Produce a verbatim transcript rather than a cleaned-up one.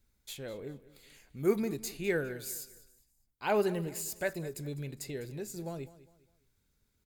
show. It moved me to tears. I wasn't even expecting it to move me to tears, and this is one of the